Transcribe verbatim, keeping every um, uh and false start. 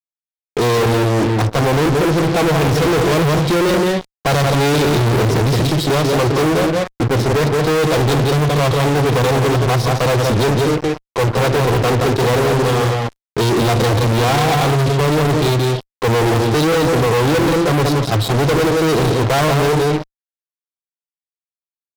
Eh, hasta el momento nosotros estamos realizando todas las gestiones para que el servicio social se mantenga y por supuesto también estamos trabajando que tenemos las bases para el siguiente contrato, por lo tanto entregar eh, la tranquilidad a los usuarios que como ministerio y como gobierno estamos absolutamente enfocados en